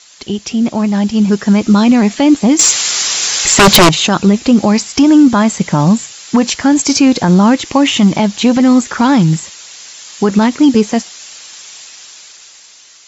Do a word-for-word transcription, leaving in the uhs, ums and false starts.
eighteen or nineteen who commit minor offenses, such as shoplifting or stealing bicycles, which constitute a large portion of juveniles' crimes, would likely be sus-